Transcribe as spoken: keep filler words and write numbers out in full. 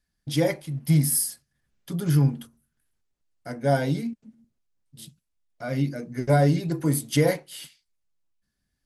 Jack Diz. Tudo junto. H I, aí, H I, depois Jack,